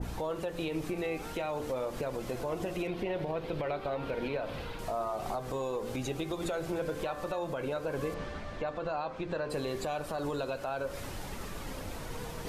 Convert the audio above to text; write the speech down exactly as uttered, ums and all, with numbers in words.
कौन सा टीएमसी ने क्या क्या बोलते हैं कौन सा टीएमसी ने बहुत बड़ा काम कर लिया, आ, अब बीजेपी को भी चांस मिला, पर क्या पता वो बढ़िया कर दे, क्या पता आपकी तरह चले। चार साल वो लगातार